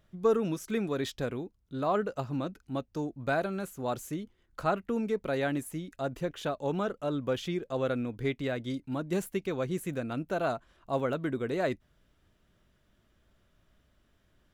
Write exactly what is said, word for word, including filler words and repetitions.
ಇಬ್ಬರು ಮುಸ್ಲಿಂ ವರಿಷ್ಠರು, ಲಾರ್ಡ್ ಅಹ್ಮದ್ ಮತ್ತು ಬ್ಯಾರನೆಸ್ ವಾರ್ಸಿ, ಖಾರ್ಟೂಮ್ಗೆ ಪ್ರಯಾಣಿಸಿ ಅಧ್ಯಕ್ಷ ಒಮರ್ ಅಲ್ ಬಶೀರ್ ಅವರನ್ನು ಭೇಟಿಯಾಗಿ ಮಧ್ಯಸ್ಥಿಕೆ ವಹಿಸಿದ ನಂತರ ಅವಳ ಬಿಡುಗಡೆಯಾಯಿತು.